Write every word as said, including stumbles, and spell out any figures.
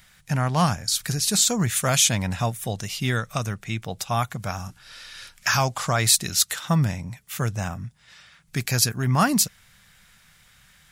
in our lives, because it's just so refreshing and helpful to hear other people talk about how Christ is coming for them, because it reminds us